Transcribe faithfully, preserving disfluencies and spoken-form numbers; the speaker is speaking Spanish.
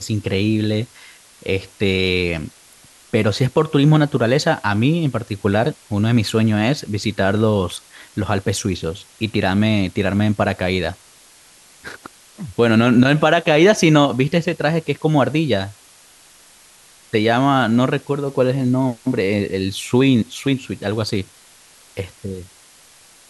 increíble. Este, pero si es por turismo naturaleza, a mí en particular, uno de mis sueños es visitar los, los Alpes suizos y tirarme, tirarme en paracaídas. Bueno, no, no en paracaídas, sino, ¿viste ese traje que es como ardilla? Se llama, no recuerdo cuál es el nombre, el, el swing, swimsuit, algo así. Este,